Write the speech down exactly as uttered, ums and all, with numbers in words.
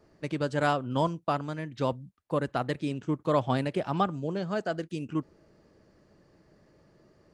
নাকি বা যারা নন পার্মানেন্ট জব করে তাদেরকে ইনক্লুড করা হয় নাকি? আমার মনে হয় তাদেরকে ইনক্লুড